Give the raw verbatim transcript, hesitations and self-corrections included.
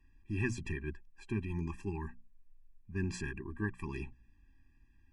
He hesitated, studying the floor, then said regretfully,